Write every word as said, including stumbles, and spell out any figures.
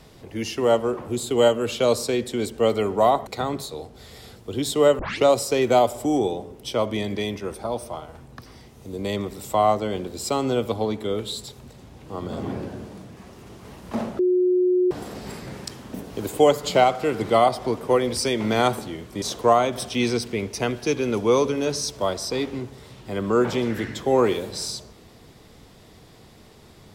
And whosoever, whosoever shall say to his brother, Rock, counsel, but whosoever shall say, Thou fool, shall be in danger of hellfire. In the name of the Father, and of the Son, and of the Holy Ghost. Amen. In the fourth chapter of the Gospel according to Saint Matthew, describes Jesus being tempted in the wilderness by Satan and emerging victorious.